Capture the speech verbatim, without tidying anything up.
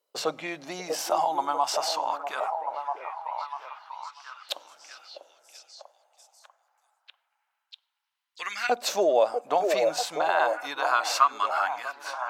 Så Gud visar honom en massa saker. Och de här två, de finns med i det här sammanhanget.